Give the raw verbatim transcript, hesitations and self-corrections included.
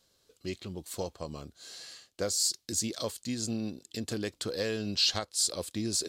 Mecklenburg-Vorpommern, dass sie auf diesen intellektuellen Schatz, auf dieses